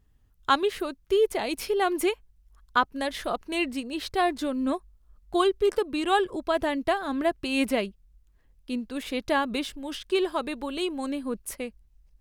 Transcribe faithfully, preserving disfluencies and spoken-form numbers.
আমি সত্যিই চাইছিলাম যে আপনার স্বপ্নের জিনিসটার জন্য কল্পিত বিরল উপাদানটা আমরা পেয়ে যাই, কিন্তু সেটা বেশ মুশকিল হবে বলেই মনে হচ্ছে।